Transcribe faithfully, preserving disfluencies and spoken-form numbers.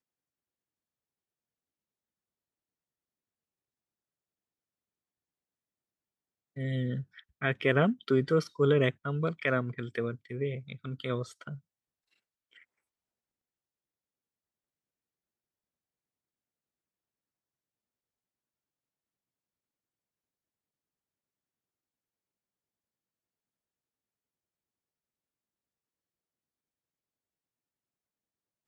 হ্যাঁ, আর ক্যারাম? তুই তো স্কুলের এক নাম্বার ক্যারাম খেলতে পারতি রে। এখন কি অবস্থা?